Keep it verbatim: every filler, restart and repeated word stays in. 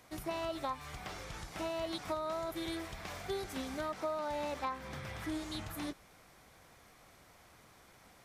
生が抵抗する富士の声だ。秘密